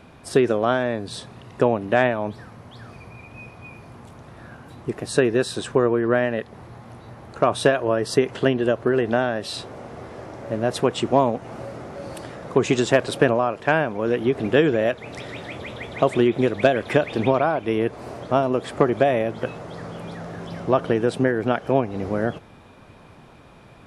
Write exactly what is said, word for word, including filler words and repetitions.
See the lines going down. You can see this is where we ran it across that way. See, it cleaned it up really nice, and that's what you want. Of course, you just have to spend a lot of time with it. You can do that. Hopefully you can get a better cut than what I did. Mine looks pretty bad, but luckily this mirror is not going anywhere.